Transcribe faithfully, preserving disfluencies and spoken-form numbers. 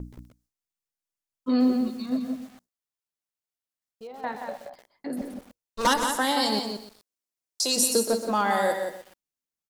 Mhm. Yeah. My friend, she's super smart.